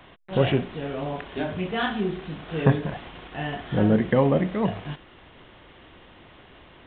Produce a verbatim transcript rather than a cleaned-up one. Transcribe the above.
Push it. Or yeah. My dad used to do... Uh, now let it go, let it go.